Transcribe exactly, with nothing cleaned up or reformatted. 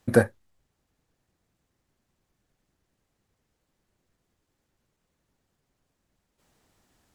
انت.